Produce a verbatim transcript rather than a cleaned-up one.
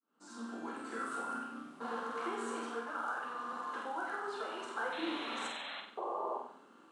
Simple way to care for him. This is Bernard, the boy who was raised by dreams.